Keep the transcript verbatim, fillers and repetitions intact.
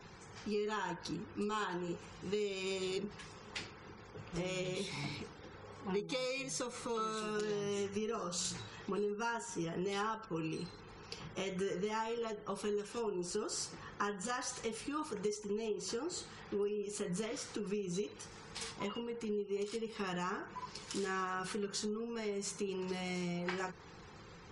Ierarchi, Mani, the uh, the case of uh, Viros, Monemvasia, Neapoli, and the island of Elefonisos are just a few of the destinations we suggest to visit. Έχουμε την ιδιαίτερη χαρά να φιλοξενούμε στην